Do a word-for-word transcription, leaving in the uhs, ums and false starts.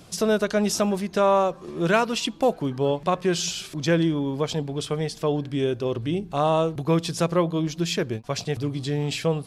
Stąd taka niesamowita radość i pokój, bo papież udzielił właśnie błogosławieństwa Urbi et Orbi, a Bóg Ojciec zabrał go już do siebie. Właśnie w drugi dzień świąt